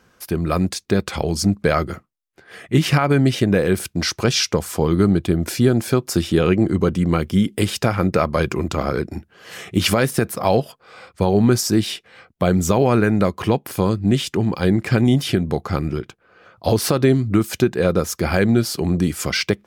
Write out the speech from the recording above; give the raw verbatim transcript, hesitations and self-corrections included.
aus dem Land der tausend Berge. Ich habe mich in der elften Sprechstofffolge mit dem vierundvierzigjährigen über die Magie echter Handarbeit unterhalten. Ich weiß jetzt auch, warum es sich beim Sauerländer Klopfer nicht um einen Kaninchenbock handelt. Außerdem lüftet er das Geheimnis um die versteckte